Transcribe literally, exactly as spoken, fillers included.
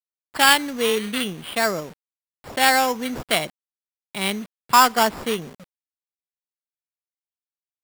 Kan Wei Ling Cheryl, Sarah Winstead, and Parga Singh.